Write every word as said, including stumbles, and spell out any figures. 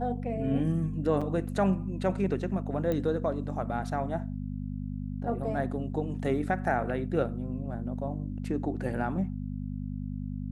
Ok. Ừm, rồi ok, trong trong khi tổ chức mà có vấn đề thì tôi sẽ gọi điện tôi hỏi bà sau nhé. Tại hôm nay Ok. cũng cũng thấy phác thảo ra ý tưởng nhưng mà nó có chưa cụ thể lắm ấy.